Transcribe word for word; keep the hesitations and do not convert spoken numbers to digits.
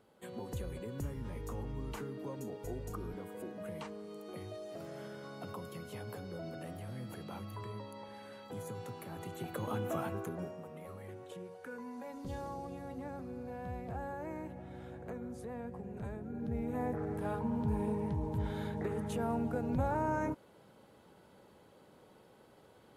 Bầu trời đêm nay lại có mưa rơi qua một ô cửa đã phủ rèm. Em, anh còn chẳng dám khẳng định mình đã nhớ em về bao nhiêu đêm, nhưng sau tất cả thì chỉ có anh và anh tự một mình yêu em. Chỉ cần bên nhau như những ngày ấy, em sẽ cùng em đi hết tháng ngày, để trong cơn mơ